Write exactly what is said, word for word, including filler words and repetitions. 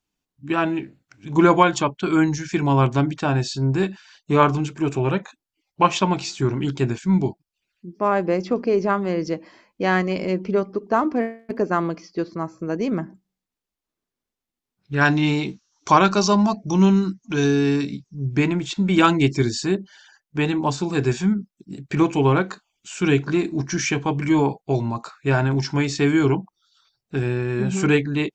Yani global çapta öncü firmalardan bir tanesinde yardımcı pilot olarak başlamak istiyorum. İlk hedefim bu. Vay be, çok heyecan verici. Yani e, pilotluktan para kazanmak istiyorsun aslında, değil mi? Yani para kazanmak bunun e, benim için bir yan getirisi. Benim asıl hedefim pilot olarak sürekli uçuş yapabiliyor olmak. Yani uçmayı seviyorum. Hı Ee, hı. Sürekli